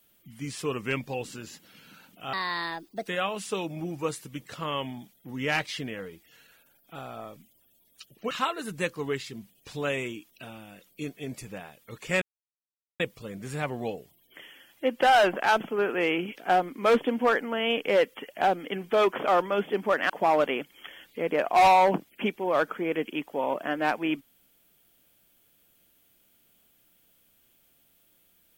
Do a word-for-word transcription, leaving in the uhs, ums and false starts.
these sort of impulses, uh, uh, but they also move us to become reactionary. Uh, how does the Declaration play uh, in, into that, or can it play? Does it have a role? It does, absolutely. Um, most importantly, it um, invokes our most important equality, the idea that all people are created equal, and that we